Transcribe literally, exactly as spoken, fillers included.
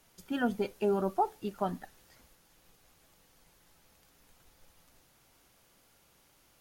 estilos de Europop y Contact.